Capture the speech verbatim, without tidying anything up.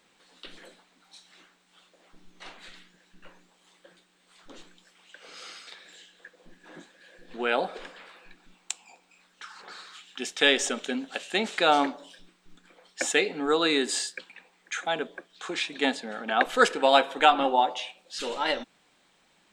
Well, just tell you something. I think um, Satan really is trying to push against me right now. First of all, I forgot my watch, so I have